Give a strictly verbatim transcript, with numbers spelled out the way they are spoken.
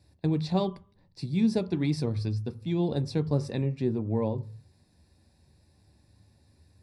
and which help to use up the resources, the fuel and surplus energy of the world